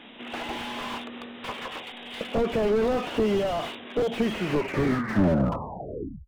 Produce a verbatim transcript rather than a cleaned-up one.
Okay, we left the uh, four pieces of paper.